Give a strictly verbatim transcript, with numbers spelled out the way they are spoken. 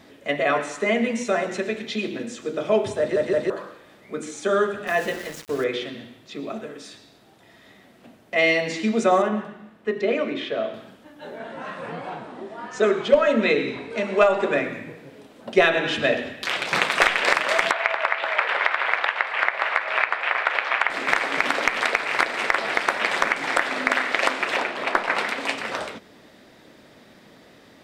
and outstanding scientific achievements with the hopes that his work would serve as an inspiration to others. And he was on The Daily Show. So join me in welcoming Gavin Schmidt.